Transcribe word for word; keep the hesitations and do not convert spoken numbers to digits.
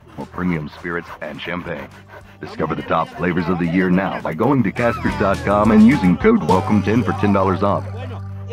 or premium spirits and champagne. Discover the top flavors of the year now by going to Caskers dot com and using code welcome ten for ten dollars off.